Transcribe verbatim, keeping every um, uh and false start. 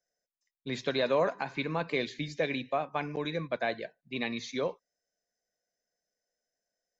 L'historiador afirma que els fills d'Agripa van morir en batalla, d'inanició.